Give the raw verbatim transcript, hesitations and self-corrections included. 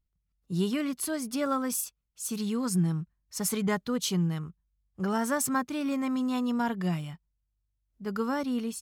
Ее лицо сделалось серьезным, сосредоточенным. Глаза смотрели на меня, не моргая. Договорились.